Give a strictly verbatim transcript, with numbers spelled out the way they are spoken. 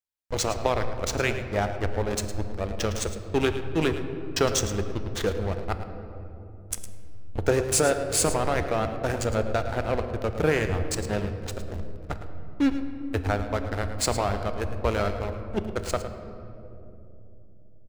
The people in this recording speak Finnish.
Osa varkaus rinkiä ja poliisit huuttaili Johnson. Tuli, tuli Johnsonille tutuksia nuorena. Mutta se samaan aikaan hän sanoi, että hän aloitti tuon treenaamisen neljätoista vuotta. Mm. Että hän vaikka hän samaan aikaan vietti paljon aikaa putkassa.